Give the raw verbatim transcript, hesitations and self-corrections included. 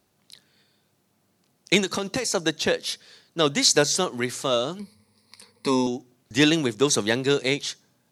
In the context of the church, now this does not refer to dealing with those of younger age,